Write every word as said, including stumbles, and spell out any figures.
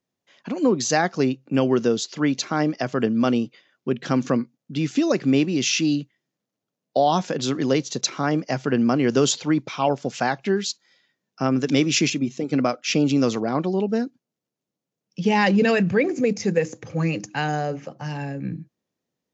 I don't know exactly know where those three, time, effort, and money, would come from. Do you feel like maybe is she off as it relates to time, effort, and money? Are those three powerful factors um, that maybe she should be thinking about changing those around a little bit? Yeah, you know, it brings me to this point of um,